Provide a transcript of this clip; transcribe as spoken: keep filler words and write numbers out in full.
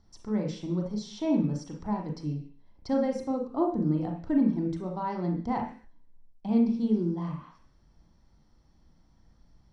exasperation with his shameless depravity, till they spoke openly of putting him to a violent death, and he laughed.